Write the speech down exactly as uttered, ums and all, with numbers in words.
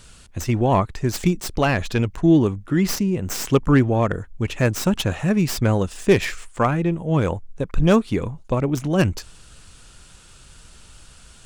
As he walked, his feet splashed in a pool of greasy and slippery water, which had such a heavy smell of fish fried in oil that Pinocchio thought it was Lent.